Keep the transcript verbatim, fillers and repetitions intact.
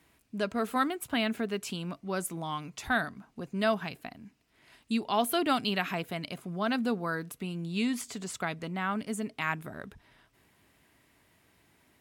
The performance plan for the team was long-term, with no hyphen. You also don't need a hyphen if one of the words being used to describe the noun is an adverb.